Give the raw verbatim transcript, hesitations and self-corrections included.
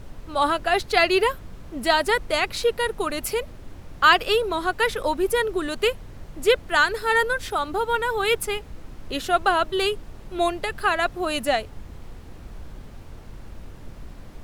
মহাকাশচারীরা যা যা ত্যাগ স্বীকার করেছেন আর এই মহাকাশ অভিযানগুলোতে যে প্রাণ হারানোর সম্ভাবনা হয়েছে, এসব ভাবলেই মনটা খারাপ হয়ে যায়।